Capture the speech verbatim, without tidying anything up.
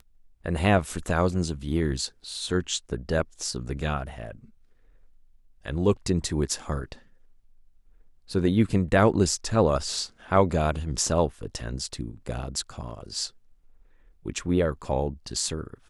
and have for thousands of years searched the depths of the Godhead and looked into its heart, so that you can doubtless tell us how God himself attends to God's cause, which we are called to serve.